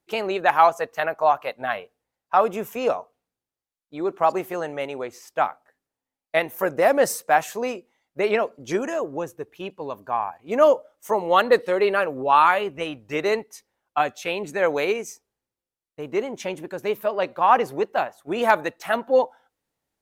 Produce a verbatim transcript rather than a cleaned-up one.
You can't leave the house at ten o'clock at night. How would you feel? You would probably feel in many ways stuck. And for them especially, they, you know, Judah was the people of God. You know, from one to thirty-nine, why they didn't uh, change their ways? They didn't change because they felt like God is with us. We have the temple.